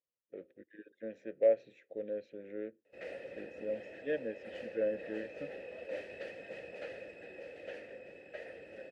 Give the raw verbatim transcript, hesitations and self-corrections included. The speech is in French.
Euh, peut-être, je ne sais pas si tu connais ce jeu. C'est c'est ancien, mais c'est super intéressant.